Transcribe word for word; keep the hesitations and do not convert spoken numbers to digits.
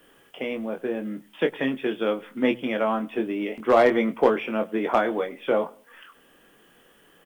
came within six inches of making it onto the driving portion of the highway. So